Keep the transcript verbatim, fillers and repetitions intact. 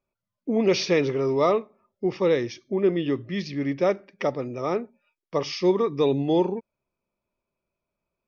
Un ascens gradual ofereix una millor visibilitat cap endavant per sobre del morro.